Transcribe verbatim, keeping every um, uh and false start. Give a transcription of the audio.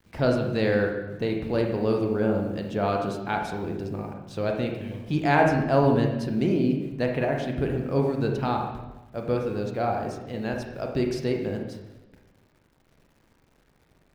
because of their, they play below the rim, and Ja just absolutely does not. So I think he adds an element to me that could actually put him over the top of both of those guys, and that's a big statement.